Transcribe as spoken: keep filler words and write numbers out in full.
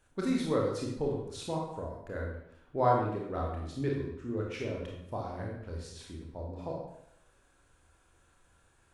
With these words he pulled up the smock frock, and, winding it round his middle, drew a chair to the fire and placed his feet upon the hob.